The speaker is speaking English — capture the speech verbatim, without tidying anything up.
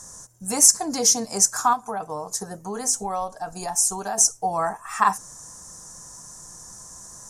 This condition is comparable to the Buddhist world of the Asuras or half